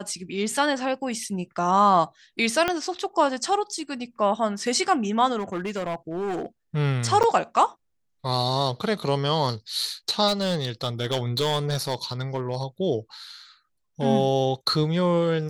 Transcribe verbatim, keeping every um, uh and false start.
지금 일산에 살고 있으니까 일산에서 속초까지 차로 찍으니까 한 세 시간 미만으로 걸리더라고. 음. 차로 갈까? 아, 그래, 그러면 차는 일단 내가 운전해서 가는 걸로 하고, 응. 어, 금요일